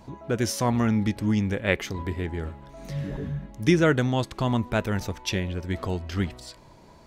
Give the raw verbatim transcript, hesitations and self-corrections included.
that is somewhere in between the actual behavior. These are the most common patterns of change that we call drifts.